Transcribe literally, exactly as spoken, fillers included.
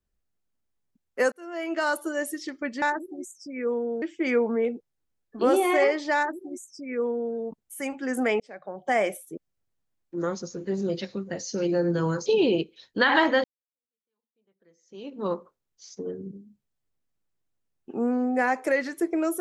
Eu também gosto desse tipo de assistiu filme. E Você é. já assistiu Simplesmente Acontece? Nossa, simplesmente acontece, eu ainda não assim. Na verdade, depressivo, sim. Hum, acredito que não